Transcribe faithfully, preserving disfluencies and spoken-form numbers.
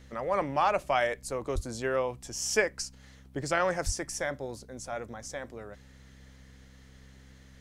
And I want to modify it so it goes to zero to six because I only have six samples inside of my sampler.